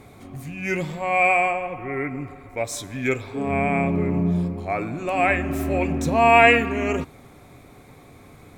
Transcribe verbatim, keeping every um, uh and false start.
Wir haben, was wir haben, allein von deiner